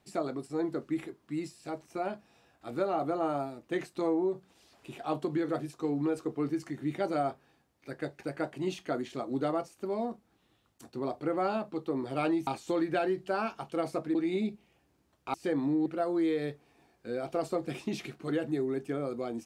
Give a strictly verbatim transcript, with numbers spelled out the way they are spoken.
lebo sa mi to písať sa a veľa, veľa textov, takých autobiograficko-umelecko-politických vychádza, taká, taká knižka vyšla Udavactvo, to bola prvá, potom Hranica a Solidarita a teraz sa priúrí a sem mu upravuje a teraz som v tej knižke poriadne uletel, lebo ani